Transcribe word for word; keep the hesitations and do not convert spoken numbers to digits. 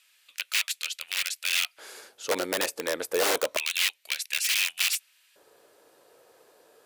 kaksitoista vuodesta ja Suomen menestyneemmästä jalkapallojoukkueesta ja silloin vasta